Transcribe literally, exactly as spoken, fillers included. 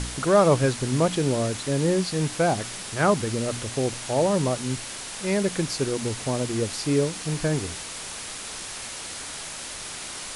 The grotto has been much enlarged and is, in fact, now big enough to hold all our mutton and a considerable quantity of seal and penguin.